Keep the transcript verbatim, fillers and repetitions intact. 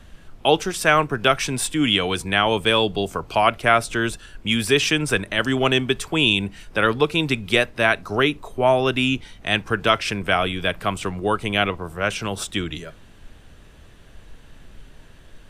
Ultrasound Production Studio is now available for podcasters, musicians, and everyone in between that are looking to get that great quality and production value that comes from working at a professional studio.